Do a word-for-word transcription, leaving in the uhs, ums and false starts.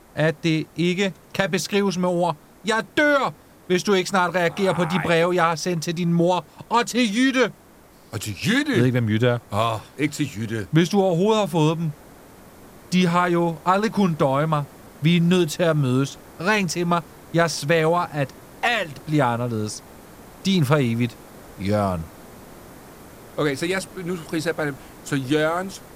at det ikke kan beskrives med ord. Jeg dør, hvis du ikke snart reagerer Ej. på de breve, jeg har sendt til din mor og til Jytte. Og til Jytte? Jeg ved ikke, hvem Jytte er. Åh, oh, ikke til Jytte. Hvis du overhovedet har fået dem. De har jo aldrig kunnet døje mig. Vi er nødt til at mødes. Ring til mig. Jeg svæver, at alt bliver anderledes. Din for evigt, Jørgen. Okay, så jeg nu friser bare dem. Så Jørgens